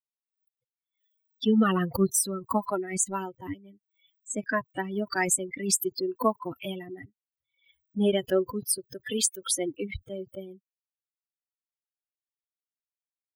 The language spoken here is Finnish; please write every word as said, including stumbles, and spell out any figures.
Jumalan kutsu on kokonaisvaltainen. Se kattaa jokaisen kristityn koko elämän. Meidät on kutsuttu Kristuksen yhteyteen.